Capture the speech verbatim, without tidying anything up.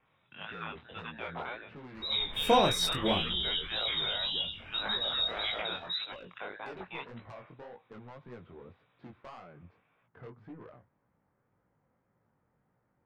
First one. It is impossible in Los Angeles to find Coke Zero.